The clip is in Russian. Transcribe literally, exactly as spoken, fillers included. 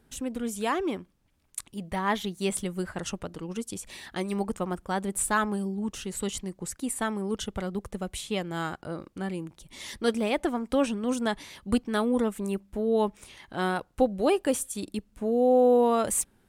с вашими друзьями. И даже если вы хорошо подружитесь, они могут вам откладывать самые лучшие сочные куски, самые лучшие продукты вообще на, э, на рынке. Но для этого вам тоже нужно быть на уровне по, э, по бойкости и по